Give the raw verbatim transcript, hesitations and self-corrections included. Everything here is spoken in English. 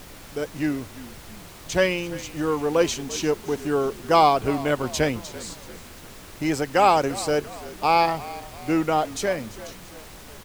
that you change your relationship with your God who never changes. He is a God who said, I do not change.